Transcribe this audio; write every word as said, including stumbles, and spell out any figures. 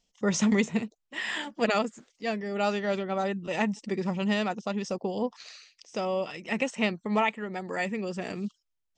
for some reason. When I was younger, when I was younger, I was growing up, I had, like, I had just the biggest crush on him. I just thought he was so cool. So I, I guess him, from what I can remember, I think it was him.